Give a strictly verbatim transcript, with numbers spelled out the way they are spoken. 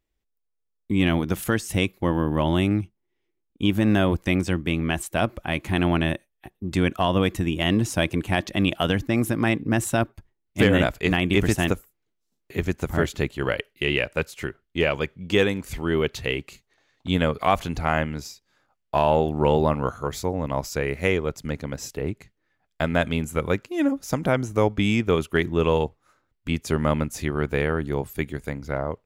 you know, the first take where we're rolling, even though things are being messed up, I kind of want to do it all the way to the end so I can catch any other things that might mess up. Fair enough. If, ninety percent if it's the, if it's the first take, you're right. Yeah, yeah, that's true. Yeah, like getting through a take, you know, oftentimes I'll roll on rehearsal and I'll say, hey, let's make a mistake. And that means that, like, you know, sometimes there'll be those great little beats or moments here or there. You'll figure things out.